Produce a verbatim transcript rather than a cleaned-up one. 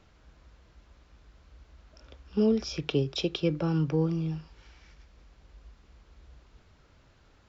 мультики чикибамбони